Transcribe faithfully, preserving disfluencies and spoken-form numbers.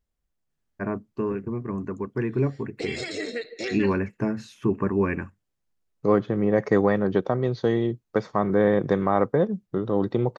para todo el que me pregunte por película porque igual está súper buena. Oye, mira qué bueno. Yo también soy pues fan de, de Marvel. Lo último